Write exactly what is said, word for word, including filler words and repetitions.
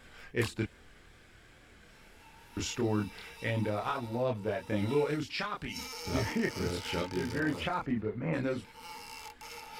It's the restored, and uh, I love that thing. Little, it was choppy. Yeah, it was choppy. It was very choppy, but man, those